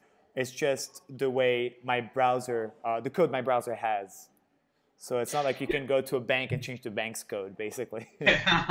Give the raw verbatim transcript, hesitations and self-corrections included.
It's just the way my browser, uh, the code my browser has. So it's not like you can go to a bank and change the bank's code, basically.